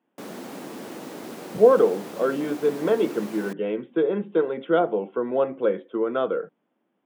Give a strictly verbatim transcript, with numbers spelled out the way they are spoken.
Portals are used in many computer games to instantly travel from one place to another.